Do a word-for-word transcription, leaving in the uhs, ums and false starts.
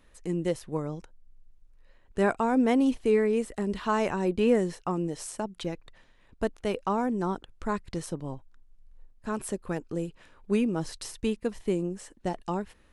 in this world. There are many theories and high ideas on this subject, but they are not practicable. Consequently, we must speak of things that are